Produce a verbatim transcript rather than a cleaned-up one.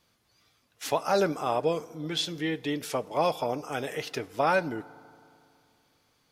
Vor allem aber müssen wir den Verbrauchern eine echte Wahlmöglichkeit